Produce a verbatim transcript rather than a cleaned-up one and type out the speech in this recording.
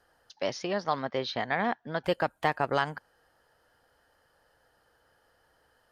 Espècies del mateix gènere no té cap taca blanca.